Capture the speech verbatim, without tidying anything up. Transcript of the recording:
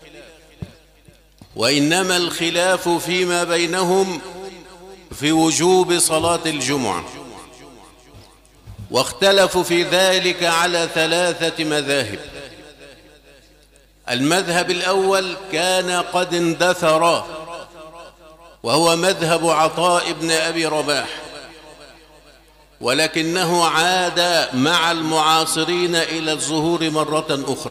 وإنما الخلاف فيما بينهم في وجوب صلاة الجمعة، واختلفوا في ذلك على ثلاثة مذاهب. المذهب الأول كان قد اندثر، وهو مذهب عطاء بن أبي رباح، ولكنه عاد مع المعاصرين إلى الظهور مرة أخرى.